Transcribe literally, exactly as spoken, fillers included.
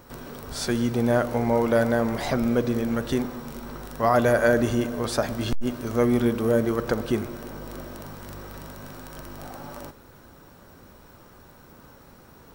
sayyidina wa mawlana muhammadin al-makin wa ala alihi wa sahbihi dhawi ridwani wa tamkin.